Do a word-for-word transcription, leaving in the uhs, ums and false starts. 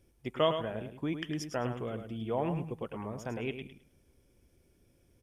The crocodile quickly sprang toward the young hippopotamus and ate it.